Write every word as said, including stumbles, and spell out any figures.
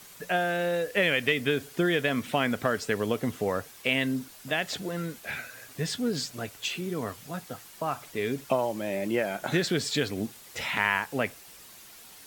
uh, anyway, they, the three of them find the parts they were looking for, and that's when this was like Cheeto or what the fuck, dude? Oh man, yeah. This was just ta- like